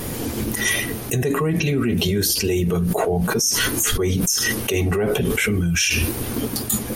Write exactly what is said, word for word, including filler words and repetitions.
In the greatly reduced Labour caucus, Thwaites gained rapid promotion.